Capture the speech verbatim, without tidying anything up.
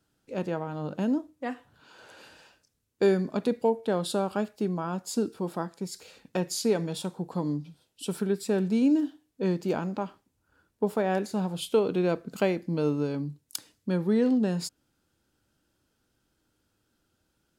at jeg var noget andet. Ja. Øhm, og det brugte jeg jo så rigtig meget tid på faktisk, at se om jeg så kunne komme selvfølgelig til at ligne øh, de andre. Hvorfor jeg altid har forstået det der begreb med, øh, med realness.